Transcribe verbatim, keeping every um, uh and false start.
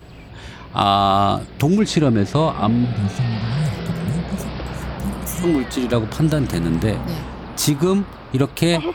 아, 동물 실험에서 암 물질이라고 판단되는데 네. 지금 이렇게